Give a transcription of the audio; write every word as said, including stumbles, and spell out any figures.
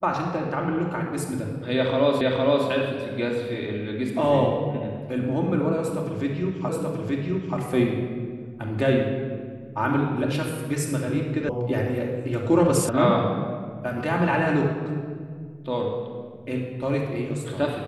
عشان انت تعمل لوك على الاسم ده. هي خلاص هي خلاص عرفت في الجهاز في الجسم فين. اه مم. المهم الولد يا اسطى في الفيديو يا اسطى في الفيديو حرفيا قام جاي عامل، لا شاف جسم غريب كده يعني، هي كوره بس تمام، اه قام جاي عامل عليها لوك. طارت. ايه طارت ايه يا اسطى؟ اختفت.